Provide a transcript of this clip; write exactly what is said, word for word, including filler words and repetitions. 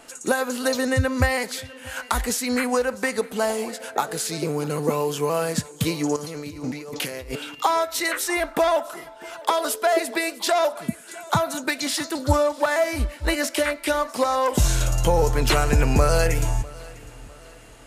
Love is living in a mansion. I can see me with a bigger place. I can see you in a Rolls Royce. Give you a Hemi, you be okay. All chips in poker, all the space, big joker. I'm just big as shit the wood way. Niggas can't come close. Pull up and drown in the muddy.